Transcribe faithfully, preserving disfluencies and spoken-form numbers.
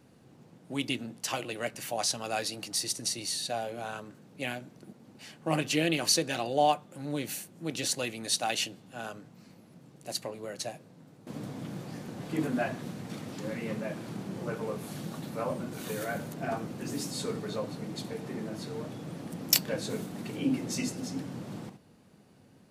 we didn't totally rectify some of those inconsistencies. So, um, you know, we're on a journey. I've said that a lot, and we've, we're just leaving the station. Um, that's probably where it's at. Given that journey and that level of development that they're at, um, is this the sort of results we expected in that sort of, that sort of inconsistency?